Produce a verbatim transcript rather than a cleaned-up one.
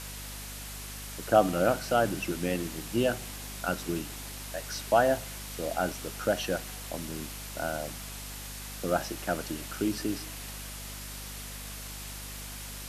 the carbon dioxide that's remaining in here as we expire, so as the pressure on the um, thoracic cavity increases,